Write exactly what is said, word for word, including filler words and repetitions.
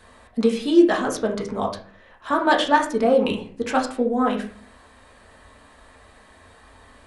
And if he, the husband, did not, how much less did Amy, the trustful wife?